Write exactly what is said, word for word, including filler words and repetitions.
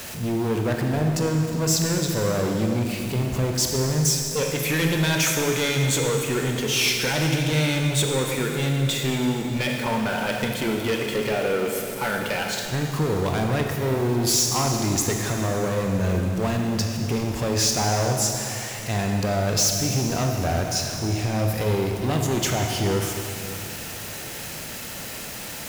you would recommend to listeners for a unique gameplay experience? If you're into match four games, or if you're into strategy games, or if you're into net combat, I think you would get a kick out of Ironcast. Very cool. I like those oddities that come our way in the blend gameplay styles. And uh, speaking of that, we have a lovely track here